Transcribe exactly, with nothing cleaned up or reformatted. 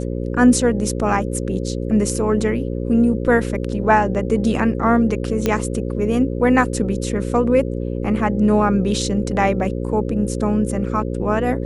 answered this polite speech, and the soldiery, who knew perfectly well that the unarmed ecclesiastic within were not to be trifled with, and had no ambition to die by coping stones and hot water,